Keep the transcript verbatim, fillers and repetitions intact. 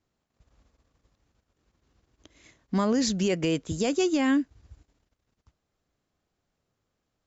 малыш бегает яяя